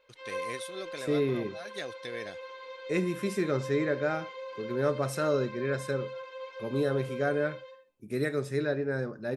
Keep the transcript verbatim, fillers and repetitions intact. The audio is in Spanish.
Usted, eso es lo que le sí. va a provocar, ya usted verá. Es difícil conseguir acá, porque me ha pasado de querer hacer comida mexicana y quería conseguir la harina de, la